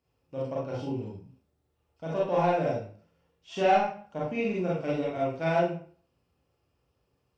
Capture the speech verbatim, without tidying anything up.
ng pagkasunog. Katotohanan, siya kapiling ng kanyang angkan